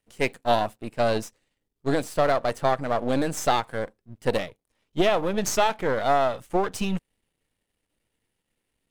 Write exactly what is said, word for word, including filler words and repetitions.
kick off because we're going to start out by talking about women's soccer today. Yeah, women's soccer, uh, fourteen